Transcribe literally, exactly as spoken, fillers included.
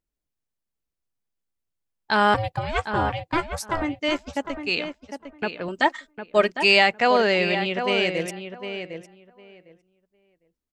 Ah, ah, justamente, fíjate que es una pregunta, porque acabo de venir de, del